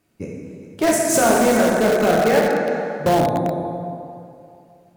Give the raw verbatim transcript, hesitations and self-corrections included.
Qu'est-ce que ça vient dans le target? Bon.